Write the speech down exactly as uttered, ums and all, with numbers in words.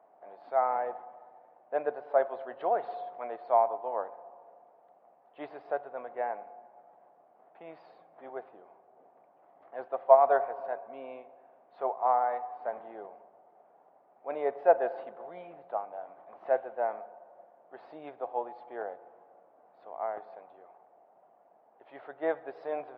and his side. Then the disciples rejoiced when they saw the Lord. Jesus said to them again, "Peace be with you. As the Father has sent me, so I send you." When he had said this, he breathed on them and said to them, "Receive the Holy Spirit, so I send you. If you forgive the sins of